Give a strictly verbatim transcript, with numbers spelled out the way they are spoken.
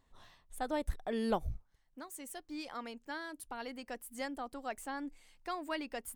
Ça doit être long. Non, c'est ça. Puis en même temps, tu parlais des quotidiennes tantôt, Roxane. Quand on voit les quotidiennes